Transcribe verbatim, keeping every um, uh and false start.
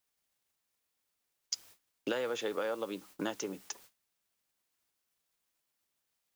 لا يا باشا، يبقى يلا بينا نعتمد.